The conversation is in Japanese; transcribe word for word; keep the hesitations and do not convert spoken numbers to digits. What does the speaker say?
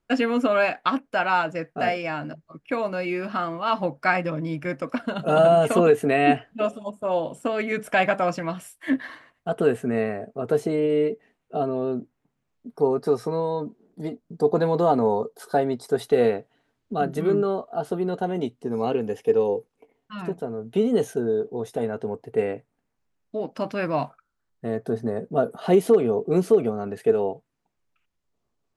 私もそれあったら絶はい。対あの今日の夕飯は北海道に行くとかああ、今日そうですね。そうそうそうそういう使い方をします。あとですね、私、あの、こう、ちょっとその、みどこでもドアの使い道として、まあ自分うんうん。の遊びのためにっていうのもあるんですけど、はい。一つあの、ビジネスをしたいなと思ってて、お、例えば。えーっとですね、まあ配送業、運送業なんですけど、